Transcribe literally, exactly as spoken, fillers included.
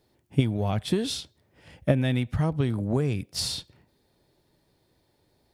He watches, and then he probably waits